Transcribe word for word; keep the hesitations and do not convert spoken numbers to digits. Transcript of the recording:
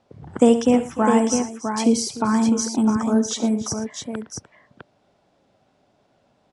They give rise to spines and glochids.